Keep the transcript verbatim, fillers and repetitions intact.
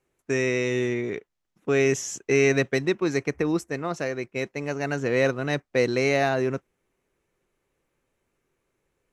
Este, pues eh, depende pues de qué te guste, ¿no? O sea, de qué tengas ganas de ver, de una pelea, de uno